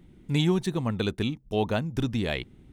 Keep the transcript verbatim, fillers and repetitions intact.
നിയോജകമണ്ഡലത്തിൽ പോകാൻ ധൃതിയായി